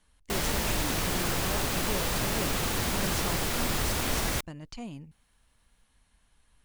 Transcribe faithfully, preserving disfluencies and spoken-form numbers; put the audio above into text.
The assumption that we are able to live outside consciousness has been attained.